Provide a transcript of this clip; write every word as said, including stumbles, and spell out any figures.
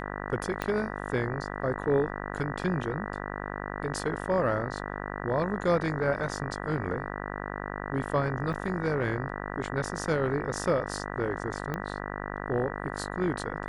Particular things I call contingent, insofar as, while regarding their essence only, we find nothing therein which necessarily asserts their existence or excludes it.